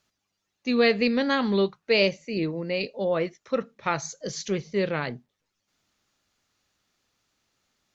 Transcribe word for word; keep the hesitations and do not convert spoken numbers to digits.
Dyw e ddim yn amlwg beth yw neu oedd pwrpas y strwythurau.